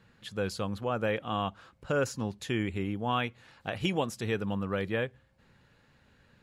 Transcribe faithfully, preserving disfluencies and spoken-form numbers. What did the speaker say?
of those songs, why they are personal to he, why uh, he wants to hear them on the radio.